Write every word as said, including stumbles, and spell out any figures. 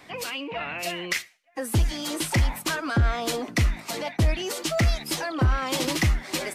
Mine, mine. Ziggy's sweets are mine. That Birdie's tweets are mine.